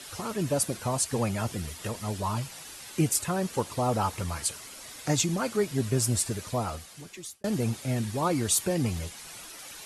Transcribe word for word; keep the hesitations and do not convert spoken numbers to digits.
Cloud investment costs going up and you don't know why? It's time for Cloud Optimizer. As you migrate your business to the cloud, what you're spending and why you're spending it